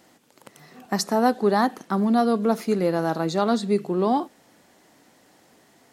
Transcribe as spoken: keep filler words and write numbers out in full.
Està decorat amb una doble filera de rajoles bicolor.